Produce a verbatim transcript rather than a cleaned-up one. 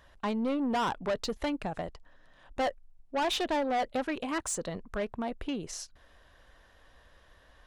I knew not what to think of it. But why should I let every accident break my peace?